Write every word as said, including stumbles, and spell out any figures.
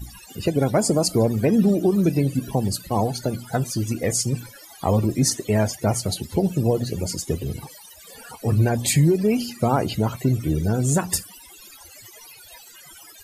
Ich hätte gedacht, weißt du was, Gordon, wenn du unbedingt die Pommes brauchst, dann kannst du sie essen, aber du isst erst das, was du punkten wolltest, und das ist der Döner. Und natürlich war ich nach dem Döner satt.